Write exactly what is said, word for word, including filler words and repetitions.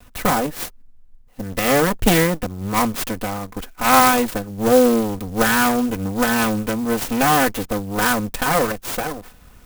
thrice, and there appeared the monster dog with eyes that rolled round and round and were as large as the round tower itself.